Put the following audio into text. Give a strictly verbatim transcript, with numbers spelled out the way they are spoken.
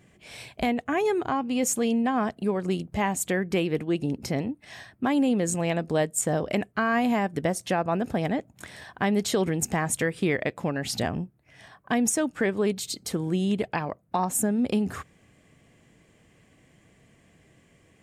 And I am obviously not your lead pastor, David Wigington. My name is Lana Bledsoe, and I have the best job on the planet. I'm the children's pastor here at Cornerstone. I'm so privileged to lead our awesome, incredible,